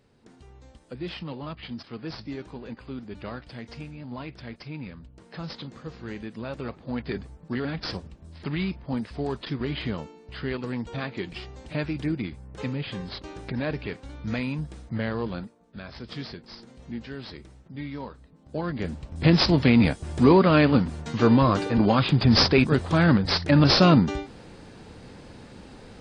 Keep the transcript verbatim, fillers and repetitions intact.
Additional options for this vehicle include the dark titanium, light titanium, custom perforated leather appointed, rear axle, three point four two ratio, trailering package, heavy duty, emissions, Connecticut, Maine, Maryland, Massachusetts, New Jersey, New York, Oregon, Pennsylvania, Rhode Island, Vermont and Washington state requirements, and the Sun.